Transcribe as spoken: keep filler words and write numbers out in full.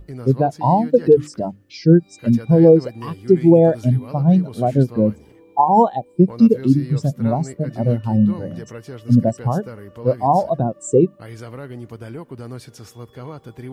They got all the good stuff, shirts and pillows, activewear, and fine leather goods, all at fifty to eighty percent less than other high-end brands. And the best part? They're all about safe